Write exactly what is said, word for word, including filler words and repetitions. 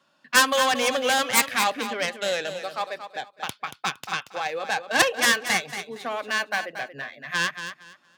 อ่ะมึงวันนี้มึงเริ่ม account Pinterest เลยแล้วมึงก็เข้าไปแบบปักปักปักปักไว้ว่าแบบเอ้ยงานแต่งที่กูชอบหน้าตาเป็นแบบไหนนะคะ